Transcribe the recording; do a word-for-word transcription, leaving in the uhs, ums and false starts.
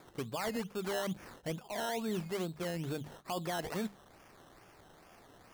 provided for them, and all these different things, and how God